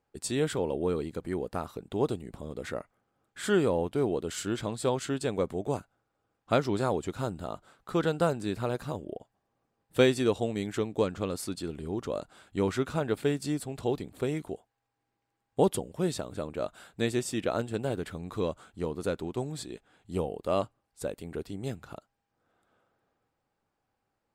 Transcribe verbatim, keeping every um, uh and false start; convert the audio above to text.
接受了我有一个比我大很多的女朋友的事儿。室友对我的时常消失见怪不怪。寒暑假我去看他，客栈淡季他来看我。飞机的轰鸣声贯穿了四季的流转，有时看着飞机从头顶飞过，我总会想象着那些系着安全带的乘客，有的在读东西，有的在盯着地面看。